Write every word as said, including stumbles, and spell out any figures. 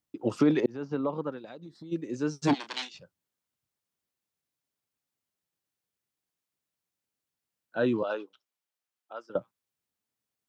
وفي الإزاز الأخضر العادي، في الإزاز اللي بريشة. أيوه، أيوه، أزرق.